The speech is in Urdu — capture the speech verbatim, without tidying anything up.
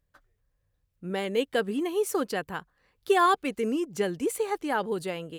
میں نے کبھی نہیں سوچا تھا کہ آپ اتنی جلدی صحت یاب ہو جائیں گے۔